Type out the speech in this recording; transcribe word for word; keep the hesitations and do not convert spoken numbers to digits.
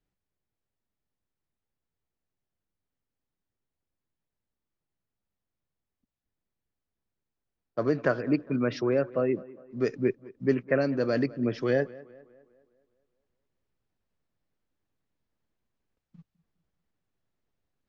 طب انت ليك في المشويات طيب؟ ب... ب... بالكلام ده بقى ليك في المشويات؟